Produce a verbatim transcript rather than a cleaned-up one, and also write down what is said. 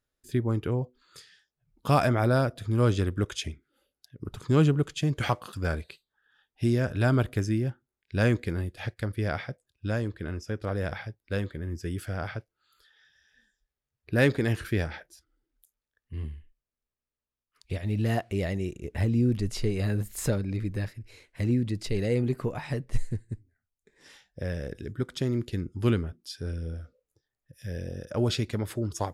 ثلاثة نقطة صفر قائم على تكنولوجيا البلوك تشين. تكنولوجيا البلوك تشين تحقق ذلك، هي لا مركزية، لا يمكن أن يتحكم فيها أحد، لا يمكن أن يسيطر عليها أحد، لا يمكن أن يزيفها أحد، لا يمكن أن يخفيها أحد. مم. يعني لا يعني هل يوجد شيء، هذا التساؤل اللي في داخلي، هل يوجد شيء لا يملكه أحد؟ البلوك تشين يمكن ظلمت. أول شيء كمفهوم صعب